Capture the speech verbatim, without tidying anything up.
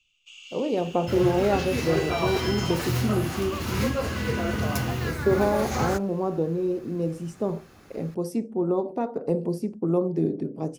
Oui, en partenariat avec des réseaux ou des petits métiers qui seront à un moment donné inexistants. Impossible pour l'homme, pas impossible pour l'homme de, de pratiquer.